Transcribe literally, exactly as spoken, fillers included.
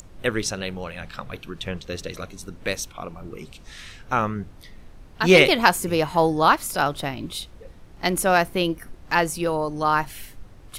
every Sunday morning. I can't wait to return to those days. Like, it's the best part of my week. Um, I yeah. think it has to be a whole lifestyle change. And so I think as your life